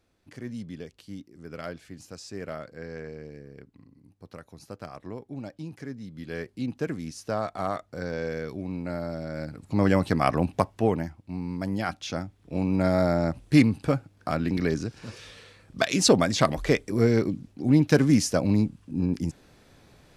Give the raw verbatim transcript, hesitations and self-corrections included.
credibile, chi vedrà il film stasera eh, potrà constatarlo, una incredibile intervista a eh, un, uh, come vogliamo chiamarlo, un pappone, un magnaccia, un uh, pimp all'inglese. Beh, insomma, diciamo che uh, un'intervista, un, in,